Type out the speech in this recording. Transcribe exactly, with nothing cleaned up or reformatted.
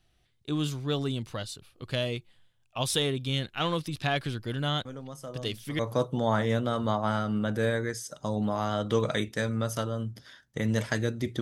It was really impressive, okay? I'll say it again. I don't know if these Packers are good or not, but they figured شراكات معينة مع مدارس أو مع دور أيتام مثلا، لأن الحاجات دي